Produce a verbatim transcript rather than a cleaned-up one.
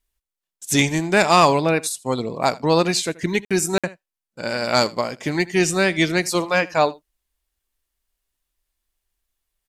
Zihninde, aa oralar hep spoiler olur. Ha, buraları hiç kimlik krizine e, ha, ba- kimlik krizine girmek zorunda kal